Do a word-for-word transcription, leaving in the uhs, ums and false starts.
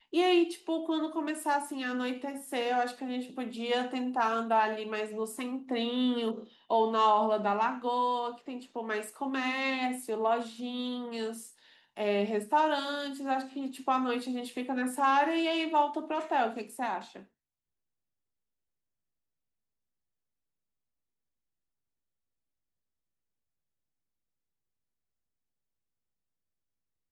E aí, tipo, quando começar assim a anoitecer, eu acho que a gente podia tentar andar ali mais no centrinho ou na orla da lagoa, que tem tipo mais comércio, lojinhas, é, restaurantes. Acho que tipo à noite a gente fica nessa área e aí volta pro hotel. O que que você acha?